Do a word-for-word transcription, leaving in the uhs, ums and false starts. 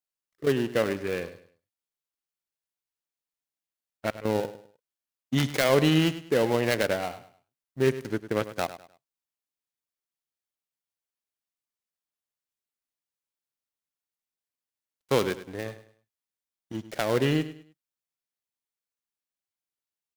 すごいいい香りで、あの、いい香りって思いながら目つぶってました。そうですね。いい香り。